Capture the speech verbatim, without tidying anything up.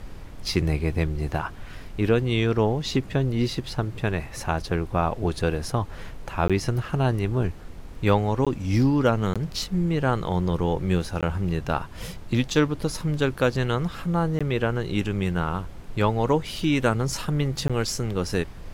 지내게 됩니다. 이런 이유로 시편 이십삼 편의 사 절과 오 절에서 다윗은 하나님을 영어로 you라는 친밀한 언어로 묘사를 합니다. 일 절부터 삼 절까지는 하나님이라는 이름이나 영어로 he라는 삼인칭을 쓴 것에